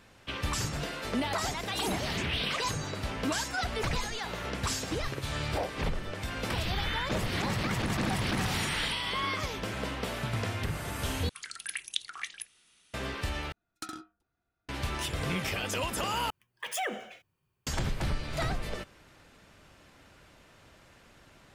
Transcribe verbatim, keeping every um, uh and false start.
なかなかいいな。ワクワクしちゃうよ。いや、これはどうですか？喧嘩上等。あちゅ。